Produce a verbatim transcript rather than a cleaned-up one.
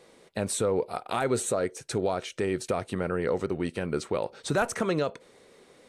And so I was psyched to watch Dave's documentary over the weekend as well. So that's coming up